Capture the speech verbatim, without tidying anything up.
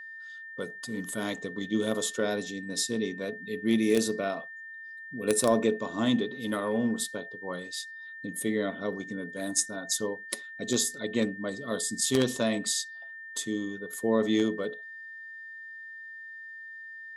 but in fact that we do have a strategy in the city that it really is about, well, let's all get behind it in our own respective ways and figure out how we can advance that. So I just, again, my our sincere thanks to the four of you, but